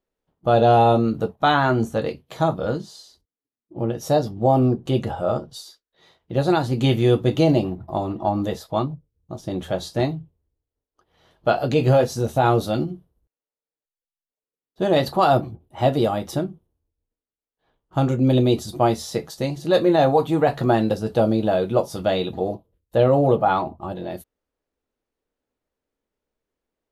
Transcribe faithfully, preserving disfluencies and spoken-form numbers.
But um, the bands that it covers, well, it says one gigahertz. It doesn't actually give you a beginning on, on this one. That's interesting. But a gigahertz is a thousand. So anyway, it's quite a heavy item. one hundred millimeters by sixty. So let me know, what do you recommend as a dummy load? Lots available. They're all about, I don't know,